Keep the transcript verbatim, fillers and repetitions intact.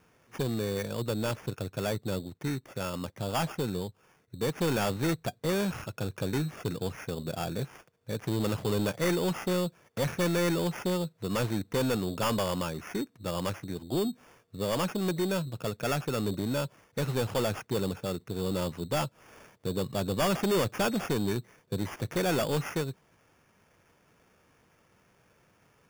בעצם עוד ענף של כלכלה התנהגותית, שהמטרה שלו היא בעצם להביא את הערך הכלכלי של עושר באלף. בעצם אם אנחנו ננהל עושר, איך לנהל עושר, ומה זה ייתן לנו גם ברמה האישית, ברמה של ארגון, ברמה של מדינה, בכלכלה של המדינה, איך זה יכול להשפיע למשל על פריון העבודה. והדבר השני, או הצד השני, זה להסתכל על העושר